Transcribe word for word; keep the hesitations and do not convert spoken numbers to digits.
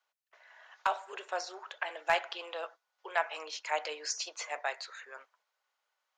Auch wurde versucht, eine weitgehende Unabhängigkeit der Justiz herbeizuführen.